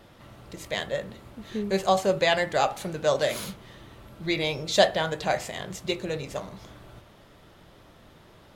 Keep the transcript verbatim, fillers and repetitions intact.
disbanded. Mm-hmm. There was also a banner dropped from the building reading, "Shut down the tar sands, décolonisons."